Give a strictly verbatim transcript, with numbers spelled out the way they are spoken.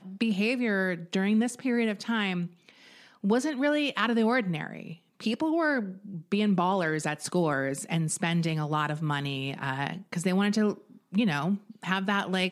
behavior during this period of time wasn't really out of the ordinary. People were being ballers at Scores and spending a lot of money uh, because they wanted to, you know, have that like